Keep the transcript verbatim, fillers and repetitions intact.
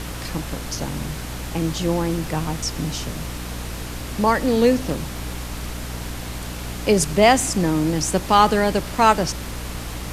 comfort zone and join God's mission. Martin Luther is best known as the father of the Protestant